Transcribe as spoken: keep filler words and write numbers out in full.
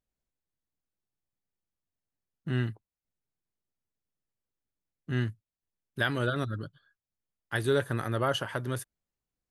امم. امم. لا يا عم، لا انا أنا ب- عايز اقول لك، انا انا بعشق حد مثلا